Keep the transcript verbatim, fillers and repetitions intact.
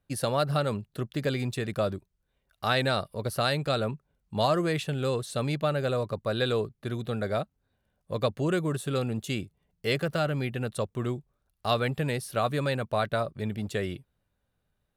ఈ సమాధానం తృప్తి కలిగించేది కాదు. ఆయన ఒక సాయంకాలం మారువేషంలో సమీపానగల ఒక పల్లెలో తిరుగుతుండగా ఒక పూరిగుడిసెలో నుంచి ఏకతార మీటిన చప్పుడూ, ఆ వెంటనే శ్రావ్యమైన పాట వినిపించాయి.